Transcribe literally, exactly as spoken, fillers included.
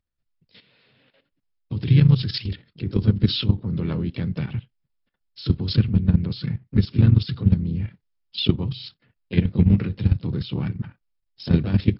Podríamos decir que todo empezó cuando la oí cantar, su voz hermanándose, mezclándose con la mía. Su voz era como un retrato de su alma, salvaje